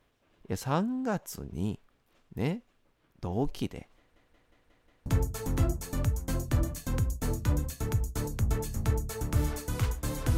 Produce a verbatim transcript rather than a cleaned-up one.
やさんがつにね、同期で